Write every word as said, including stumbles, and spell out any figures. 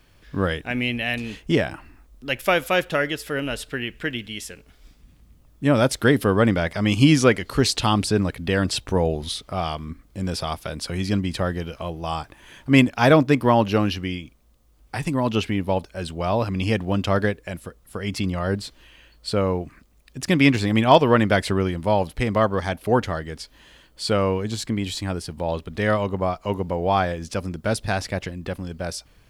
Right. I mean, and yeah, like five five targets for him, that's pretty pretty decent. You know, that's great for a running back. I mean, he's like a Chris Thompson, like a Darren Sproles um, in this offense, so he's going to be targeted a lot. I mean, I don't think Ronald Jones should be – I think Ronald Jones should be involved as well. I mean, he had one target and for, for eighteen yards, so it's going to be interesting. I mean, all the running backs are really involved. Peyton Barber had four targets, so it's just going to be interesting how this evolves. But Dare Ogunbowale is definitely the best pass catcher and definitely the best